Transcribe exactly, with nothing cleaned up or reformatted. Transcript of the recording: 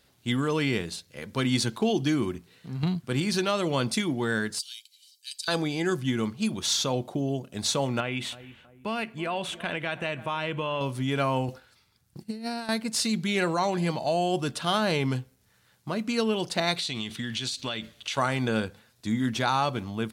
He really is. But he's a cool dude. Mm-hmm. But he's another one, too, where it's like, the time we interviewed him, he was so cool and so nice. But you also kind of got that vibe of, you know, yeah, I could see being around him all the time might be a little taxing if you're just like trying to do your job and live